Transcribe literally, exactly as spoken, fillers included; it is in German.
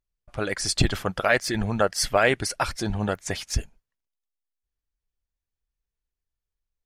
Neapel existierte von dreizehnhundertzwei bis achtzehnhundertsechzehn.